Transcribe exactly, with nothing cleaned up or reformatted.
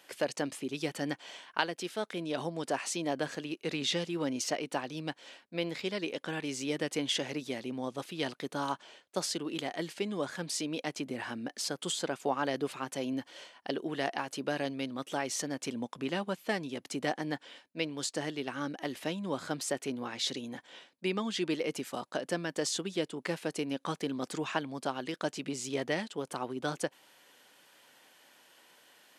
أكثر تمثيلية على اتفاق يهم تحسين دخل رجال ونساء التعليم من خلال إقرار زيادة شهرية لموظفي القطاع تصل إلى ألف وخمسمائة درهم ستصرف على دفعتين، الأولى اعتبارا من مطلع السنة المقبلة والثانية ابتداء من مستهل العام ألفين وخمسة وعشرين. بموجب الاتفاق تم تسوية كافة النقاط المطروحة المتعلقة بالزيادات والتعويضات